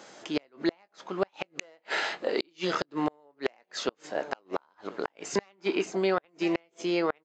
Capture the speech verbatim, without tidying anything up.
كيالو بالعكس كل واحد يجي يخدمو بالعكس. شوف الله البلايص، انا عندي اسمي وعندي ناسي وعندي